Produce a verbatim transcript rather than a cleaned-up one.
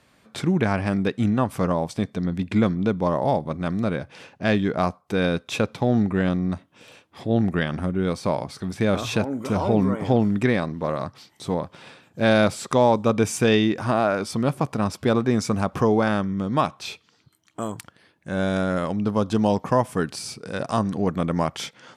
Jag tror det här hände innan förra avsnittet, men vi glömde bara av att nämna det. Är ju att eh, Chet Holmgren... Holmgren, hörde du jag sa? Ska vi säga ja, Chet Holmgren. Holm, Holmgren bara. Så. Eh, skadade sig, ha, som jag fattar, han spelade i en sån här Pro-Am-match. Oh. Eh, om det var Jamal Crawfords eh, anordnade match.